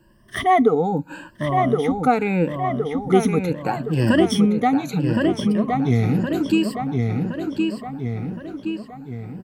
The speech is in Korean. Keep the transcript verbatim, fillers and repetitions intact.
하나도 하나도 어, 효과를 하나도 내지 못했다. 예. 그런 진단이 잘못됐다. 그런 진단이 예. 그런 기술 예. 그런 기술 예. 그런 기술 예.